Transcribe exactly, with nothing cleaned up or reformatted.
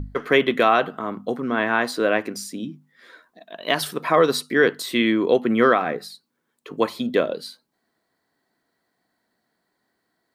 I prayed to God, um, open my eyes so that I can see. Ask for the power of the Spirit to open your eyes to what he does.